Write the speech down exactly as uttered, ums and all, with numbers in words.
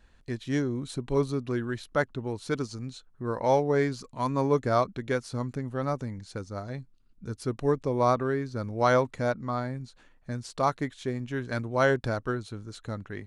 It's you, supposedly respectable citizens, who are always on the lookout to get something for nothing, says I, that support the lotteries and wildcat mines and stock exchangers and wiretappers of this country.